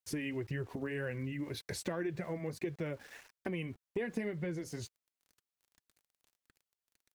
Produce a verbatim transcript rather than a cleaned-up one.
see with your career, and you started to almost get the, I mean, the entertainment business is